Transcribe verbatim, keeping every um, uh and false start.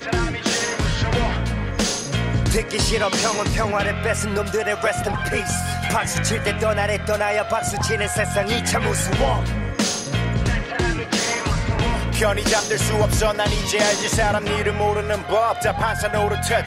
듣기 싫어 평온 평화를 뺏은 놈들의 rest in peace. 박수 칠 때 떠나래 떠나야 박수 치는 세상이 참 무서워. 편히 잠들 수 없어 난 이제 알지 사람 일을 모르는 법. 다 판사 노릇해